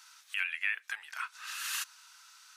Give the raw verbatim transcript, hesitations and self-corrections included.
열리게 됩니다.